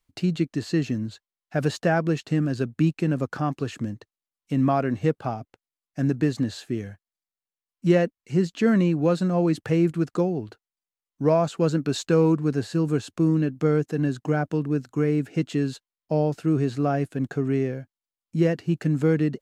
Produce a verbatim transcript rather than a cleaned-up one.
strategic decisions have established him as a beacon of accomplishment in modern hip-hop and the business sphere. Yet, his journey wasn't always paved with gold. Ross wasn't bestowed with a silver spoon at birth and has grappled with grave hitches all through his life and career. Yet he converted